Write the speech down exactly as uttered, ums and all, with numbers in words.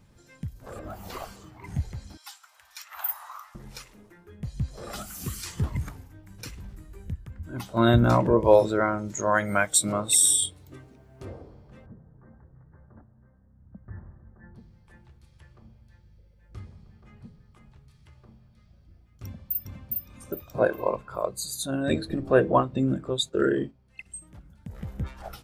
My plan now revolves around drawing Maximus. They play a lot of cards this turn. I think it's going to play one thing that costs three.